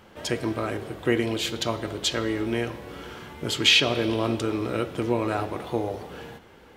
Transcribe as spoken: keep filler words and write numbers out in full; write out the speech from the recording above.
Taken by the great English photographer Terry O'Neill. This was shot in London at the Royal Albert Hall.